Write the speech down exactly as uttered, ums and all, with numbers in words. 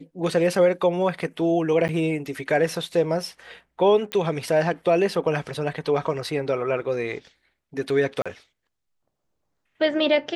gustaría saber cómo es que tú logras identificar esos temas con tus amistades actuales o con las personas que tú vas conociendo a lo largo de, de tu vida actual. Pues mira que